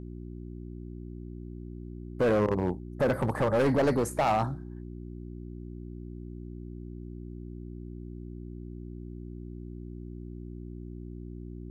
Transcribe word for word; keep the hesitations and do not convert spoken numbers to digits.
Pero, pero como que a uno igual le gustaba.